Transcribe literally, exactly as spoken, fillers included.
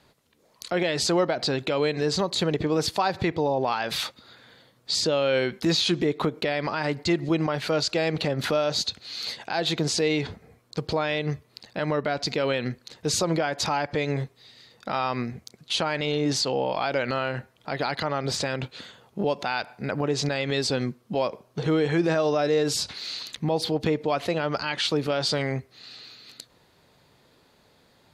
Okay, so we're about to go in. There's not too many people. There's five people alive. So this should be a quick game. I did win my first game, came first. As you can see, the plane, and we're about to go in. There's some guy typing um, Chinese, or I don't know. I, I can't understand what that, what his name is, and what who who the hell that is. Multiple people. I think I'm actually versing